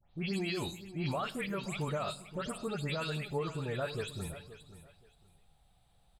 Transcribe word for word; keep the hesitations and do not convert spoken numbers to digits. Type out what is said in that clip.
ఇది మీరు ఈ మార్కెట్లోకి కూడా చటుక్కున దిగాలని కోరుకునేలా చేస్తుంది.